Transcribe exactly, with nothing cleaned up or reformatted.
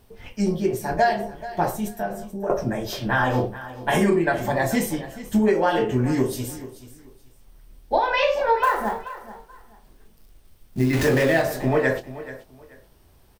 Ingieni sagani, pasisters huwa tunaishi nayo. Na hiyo ndio inatufanya sisi tuwe wale tulio sisi. Wewe umeishi Mombasa? Nilitembelea siku moja siku moja